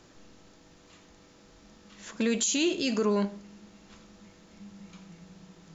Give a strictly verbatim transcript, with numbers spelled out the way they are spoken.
включи игру